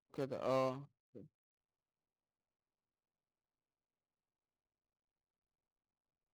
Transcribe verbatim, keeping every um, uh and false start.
كده اه.